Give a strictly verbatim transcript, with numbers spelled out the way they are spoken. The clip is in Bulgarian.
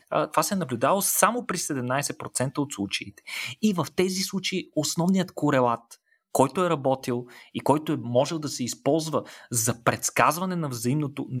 това се е наблюдало само при седемнайсет процента от случаите. И в тези случаи основният корелат, който е работил и който е можел да се използва за предсказване на взаимното,